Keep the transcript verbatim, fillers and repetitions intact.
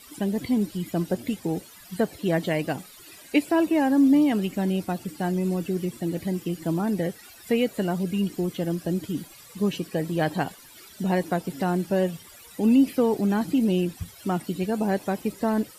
संगठन की संपत्ति को जब्त किया जाएगा। इस साल के आरंभ में अमेरिका ने पाकिस्तान में मौजूद इस संगठन के कमांडर सैयद सलाहुद्दीन को चरमपंथी घोषित कर दिया था। भारत पाकिस्तान पर उन्नीस सौ उनासी में माफ कीजिएगा भारत पाकिस्तान